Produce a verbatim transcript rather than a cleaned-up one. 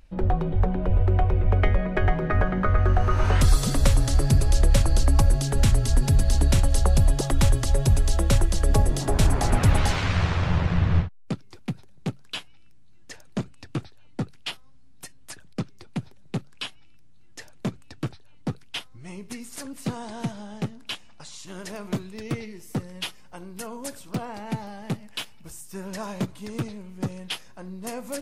Maybe sometime I should have listened. I know it's right, but still I give in. I never